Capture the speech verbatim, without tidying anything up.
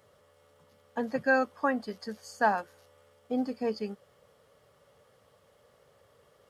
And the girl pointed to the south, indicating